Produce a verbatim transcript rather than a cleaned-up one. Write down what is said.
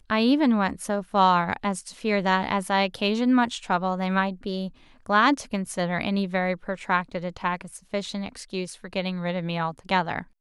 I even went so far as to fear that, as I occasioned much trouble, they might be glad to consider any very protracted attack a sufficient excuse for getting rid of me altogether.